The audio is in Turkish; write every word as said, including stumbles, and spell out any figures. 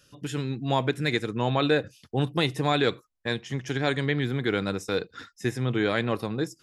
muhabbetine getirdi. Normalde unutma ihtimali yok. Yani çünkü çocuk her gün benim yüzümü görüyor neredeyse. Sesimi duyuyor. Aynı ortamdayız.